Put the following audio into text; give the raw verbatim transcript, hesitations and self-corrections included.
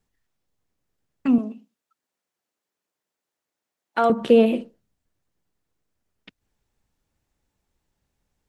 Ừ. Ok.